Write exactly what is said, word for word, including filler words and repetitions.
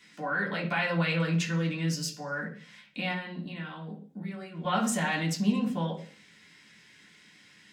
sport. Like, by the way, like cheerleading is a sport, and, you know, really loves that and it's meaningful.